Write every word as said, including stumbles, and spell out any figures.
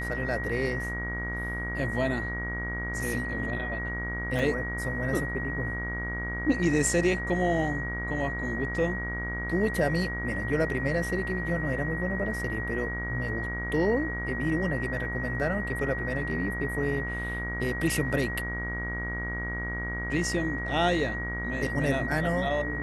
Salió la tres. Es buena. Sí, sí. es buena, buena. Es Ahí... buen, son buenas esas películas. ¿Y de series cómo, cómo vas con gusto? Pucha, a mí, mira, yo la primera serie que vi, yo no era muy bueno para series, pero me gustó, eh, vi una que me recomendaron, que fue la primera que vi, que fue eh, Prison Break. Prison, ah, ya. Me, de un me hermano... La,